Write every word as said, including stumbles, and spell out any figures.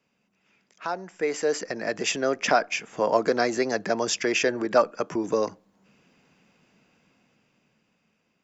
Han faces an additional charge for organising a demonstration without approval.